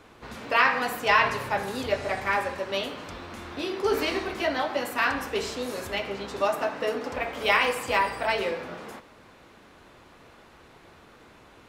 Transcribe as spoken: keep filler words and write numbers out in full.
Tragam esse ar de família para casa também. E, inclusive, por que não pensar nos peixinhos, né, que a gente gosta tanto, para criar esse ar praiano.